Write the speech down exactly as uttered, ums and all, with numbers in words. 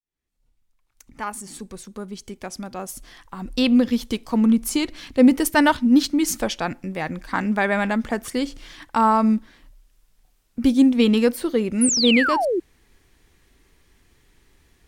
Das ist super, super wichtig, dass man das ähm, eben richtig kommuniziert, damit es dann auch nicht missverstanden werden kann, weil wenn man dann plötzlich ähm, beginnt weniger zu reden, weniger zu